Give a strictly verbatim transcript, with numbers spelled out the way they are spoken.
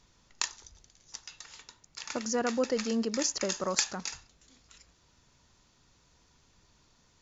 как заработать деньги быстро и просто